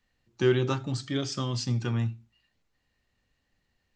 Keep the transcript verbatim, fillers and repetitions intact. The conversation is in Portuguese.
Teoria da conspiração, assim, também.